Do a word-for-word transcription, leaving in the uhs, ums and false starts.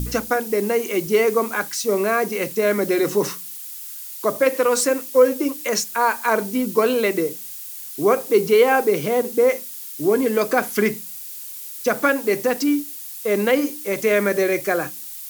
capanɗe nayi e jeegom action ŋaaji e temedere fof ko Petrosen Holding S A ardi golle ɗe woɗɓe jeyaɓe hen ɓe woni Locafrique capanɗe tati e nayi e temedere kala